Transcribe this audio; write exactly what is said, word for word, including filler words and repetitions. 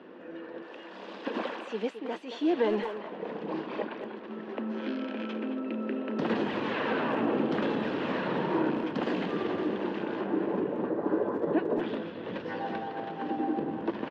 Sie wissen, dass ich hier bin.